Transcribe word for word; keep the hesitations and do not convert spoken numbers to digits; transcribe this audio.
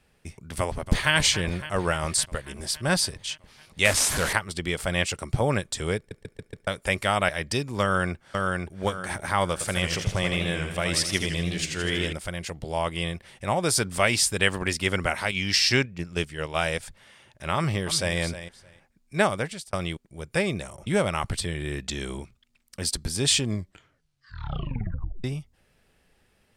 develop a passion around spreading this message. Yes, there happens to be a financial component to it. Thank God I, I did learn learn what how the financial planning and advice giving industry and the financial blogging and, and all this advice that everybody's given about how you should live your life. And I'm here I'm saying, here saying, no, they're just telling you what they know. You have an opportunity to do is to position